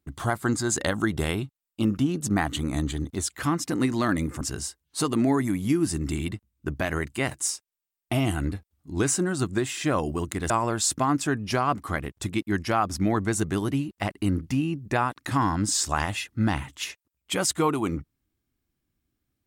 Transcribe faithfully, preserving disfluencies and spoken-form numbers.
Preferences every day? Indeed's matching engine is constantly learning preferences, so the more you use Indeed, the better it gets. And listeners of this show will get a dollar sponsored job credit to get your jobs more visibility at Indeed.com slash match. Just go to Indeed.